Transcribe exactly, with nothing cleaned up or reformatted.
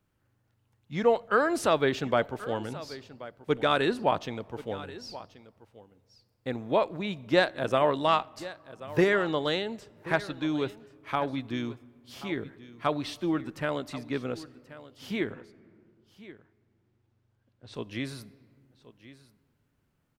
You don't earn salvation by performance, but God is watching the performance. And what we get as our lot there in the land has to do with how we do here, how we steward the talents He's given us here. And so Jesus